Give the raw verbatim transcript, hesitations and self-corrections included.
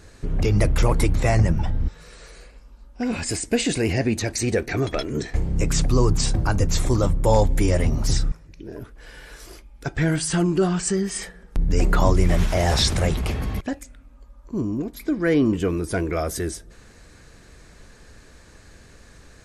The necrotic venom. Oh, suspiciously heavy tuxedo cummerbund. Explodes, and it's full of ball bearings. No. A pair of sunglasses? They call in an airstrike. That's... Hmm, what's the range on the sunglasses?